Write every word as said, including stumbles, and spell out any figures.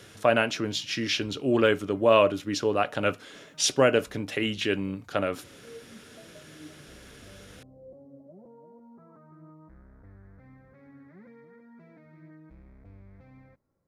financial institutions all over the world as we saw that kind of spread of contagion kind of